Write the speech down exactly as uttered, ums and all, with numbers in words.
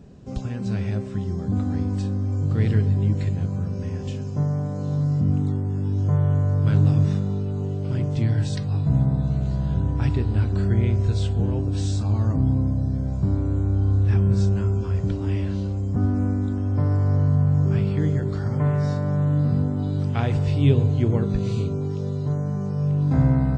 The plans I have for you are great, greater than you can ever imagine. My love, my dearest love, I did not create this world of sorrow. That was not my plan. I hear your cries. I feel your pain.